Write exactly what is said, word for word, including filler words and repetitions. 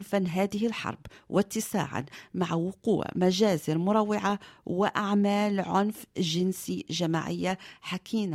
هذه الحرب واتساعا مع وقوع مجازر مروعة وأعمال عنف جنسي جماعية. حكينا